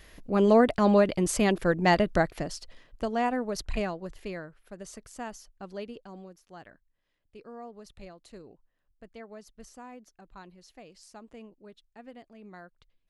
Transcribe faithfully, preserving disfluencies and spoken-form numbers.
When Lord Elmwood and Sandford met at breakfast, the latter was pale with fear for the success of Lady Elmwood's letter. The Earl was pale too, but there was besides upon his face something which evidently marked